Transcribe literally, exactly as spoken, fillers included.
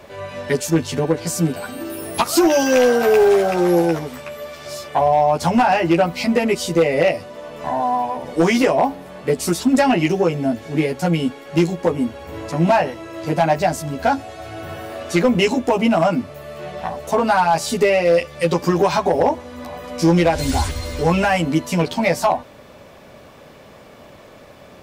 매출을 기록을 했습니다. 박수! 어, 정말 이런 팬데믹 시대에 어, 오히려 매출 성장을 이루고 있는 우리 애터미 미국 법인 정말 대단하지 않습니까? 지금 미국 법인은 어, 코로나 시대에도 불구하고 줌이라든가 온라인 미팅을 통해서